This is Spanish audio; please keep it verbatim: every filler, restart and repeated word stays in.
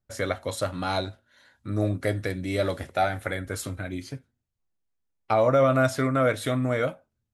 hacía las cosas mal, nunca entendía lo que estaba enfrente de sus narices. Ahora van a hacer una versión nueva